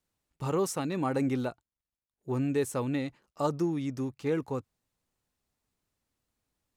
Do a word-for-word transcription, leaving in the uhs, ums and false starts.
ಭರೋಸಾನೇ ಮಾಡಂಗಿಲ್ಲಾ ಒಂದೇ ಸವ್ನೇ ಅದೂ ಇದೂ ಕೇಳ್ಕೋತ್.